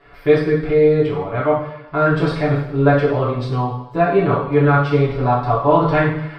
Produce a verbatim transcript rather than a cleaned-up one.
Facebook page or whatever, and just kind of let your audience know that, you know, you're not chained to the laptop all the time,